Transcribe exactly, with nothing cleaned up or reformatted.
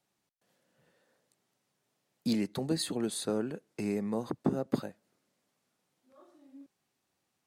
Il est tombé sur le sol et est mort peu après.